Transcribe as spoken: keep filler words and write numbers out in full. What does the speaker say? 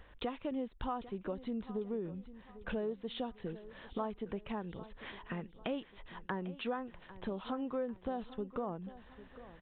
Jack and his party got into the room, closed the shutters, lighted the candles, and ate and drank till hunger and thirst were gone.